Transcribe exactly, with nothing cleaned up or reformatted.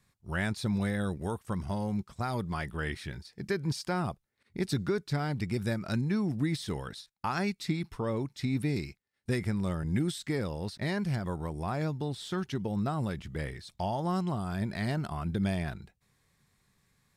Ransomware, work from home, cloud migrations. It didn't stop. It's a good time to give them a new resource, I T Pro T V. They can learn new skills and have a reliable, searchable knowledge base, all online and on demand.